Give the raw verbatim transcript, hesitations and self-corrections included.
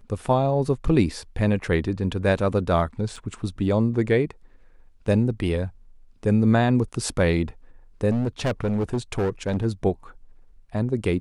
the files of police penetrated into that other darkness which was beyond the gate, then the bier, then the man with the spade, then the chaplain with his torch and his book, and the gate